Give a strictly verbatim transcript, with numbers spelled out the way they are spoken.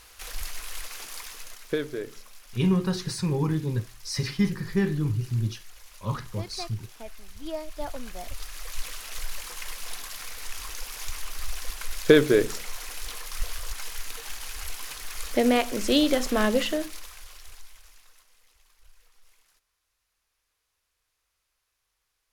Perfect. Энэ удаас ч гэсэн өөрийг нь сэрхийлгэхээр юм хэлнэ гэж огт бодсон. Helfen wir der Umwelt. Perfect. Bemerken Sie das Magische?